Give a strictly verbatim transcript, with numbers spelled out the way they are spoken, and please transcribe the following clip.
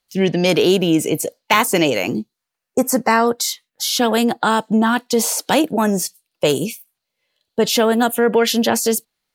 through the mid eighties. It's fascinating. It's about showing up not despite one's faith, but showing up for abortion justice